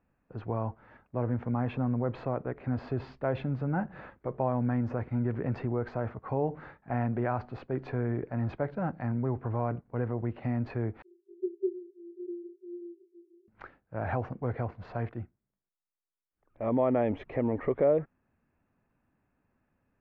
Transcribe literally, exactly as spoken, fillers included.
as well. A lot of information on the website that can assist stations in that, but by all means they can give N T WorkSafe a call and be asked to speak to an inspector, and we'll provide whatever we can to uh, health, work health and safety. Uh, my name's Cameron Crooko.